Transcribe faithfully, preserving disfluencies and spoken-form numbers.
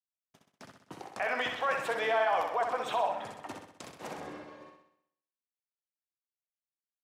Enemy threats in the A O. Weapons hot.